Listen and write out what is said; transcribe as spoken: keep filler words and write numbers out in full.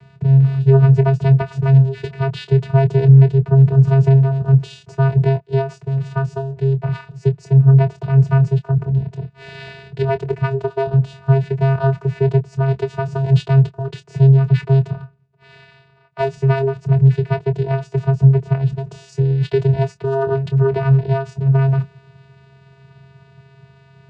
Johann Sebastian Bachs Magnificat steht heute im Mittelpunkt unserer Sendung und zwar in der ersten Fassung, die Bach siebzehnhundertdreiundzwanzig komponierte. Die heute bekanntere und häufiger aufgeführte zweite Fassung entstand gut zehn Jahre später. Als Weihnachtsmagnificat wird die erste Fassung bezeichnet. Sie steht in S-Dur und wurde am ersten Weihnachten